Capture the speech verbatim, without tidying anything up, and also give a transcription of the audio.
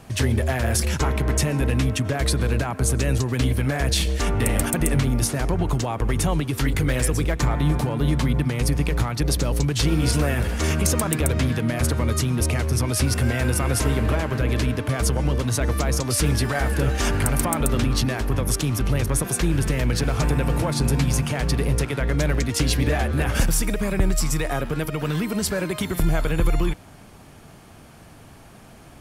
Dream to ask. I can pretend that I need you back so that at opposite ends we're an even match. Damn, I didn't mean to snap, I will cooperate. Tell me your three commands. So we got caught, you call, you agreed demands. You think I conjured a spell from a genie's lamp? Hey, somebody gotta be the master on a team that's captains on the seas, commanders. Honestly, I'm glad we're you lead the path, so I'm willing to sacrifice all the scenes you're after. I'm kinda fond of the Legion Act with all the schemes and plans. My self-esteem is damaged, and a hunter never questions an easy catch. It didn't take a documentary to teach me that. Now, I'm seeking a pattern and it's easy to add up, but never know when to leave it. It's better to keep it from happening, inevitably.